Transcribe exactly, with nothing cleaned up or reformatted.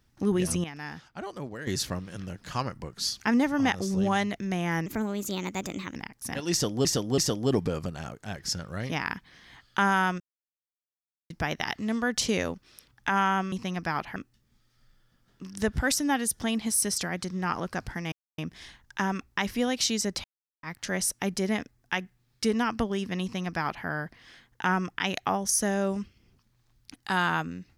Louisiana. Yeah. I don't know where he's from in the comic books. I've never honestly. met one man from Louisiana that didn't have an accent. At least a, least a, least a little bit of an accent, right? Yeah. Um, by that. Number two, um, anything about her. The person that is playing his sister, I did not look up her name. Um, I feel like she's a t- actress. I didn't, I did not believe anything about her. Um, I also, um,